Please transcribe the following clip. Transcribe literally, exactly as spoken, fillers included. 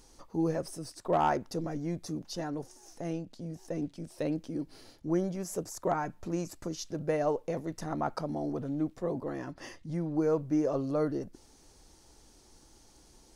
who have subscribed to my YouTube channel. Thank you, thank you, thank you. When you subscribe, please push the bell every time I come on with a new program. You will be alerted.